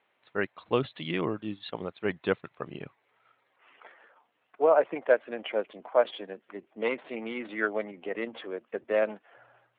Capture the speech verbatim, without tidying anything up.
that's very close to you, or do you do someone that's very different from you? Well, I think that's an interesting question. It, it may seem easier when you get into it, but then